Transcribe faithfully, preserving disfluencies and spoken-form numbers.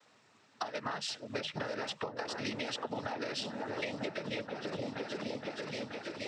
Además, es una de las pocas líneas comunales independientes.